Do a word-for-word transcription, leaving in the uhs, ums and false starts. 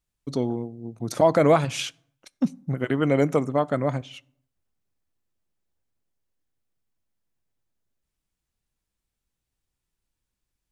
و- ودفاعه كان وحش. غريب ان الانتر دفاعه كان وحش.